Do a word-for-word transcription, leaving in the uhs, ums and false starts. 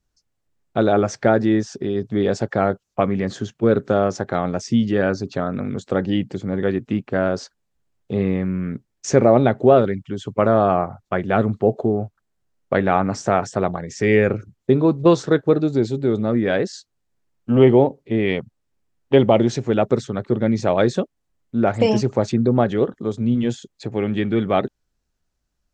a, la- a las calles, eh, veías a cada familia en sus puertas, sacaban las sillas, echaban unos traguitos, unas galletitas, em, cerraban la cuadra incluso para bailar un poco, bailaban hasta, hasta el amanecer. Tengo dos recuerdos de esos de dos navidades. Luego, eh, del barrio se fue la persona que organizaba eso, la gente se Sí. fue haciendo mayor, los niños se fueron yendo del barrio